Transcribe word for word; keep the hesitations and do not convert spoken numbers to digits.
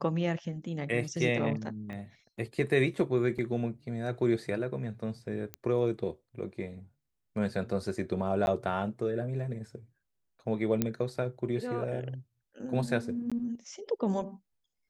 comida argentina, que no Es sé si te va a que, gustar. eh, es que te he dicho, pues, de que como que me da curiosidad la comida, entonces pruebo de todo lo que me mencionas. Entonces, si tú me has hablado tanto de la milanesa, como que igual me causa Pero curiosidad cómo se hace. mm, siento como